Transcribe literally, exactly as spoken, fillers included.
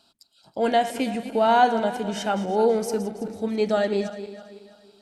On a fait du quad, on a fait du chameau, on s'est beaucoup promené dans la maison.